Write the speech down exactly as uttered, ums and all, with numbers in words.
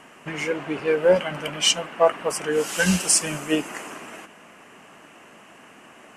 Unusual behavior, and the national park was reopened the same week.